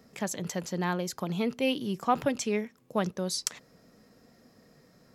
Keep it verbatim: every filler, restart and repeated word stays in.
Intencionales con gente y compartir cuentos.